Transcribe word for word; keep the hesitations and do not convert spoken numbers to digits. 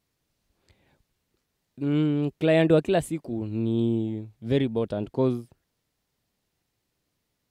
Mm, client wa kila siku ni very important cause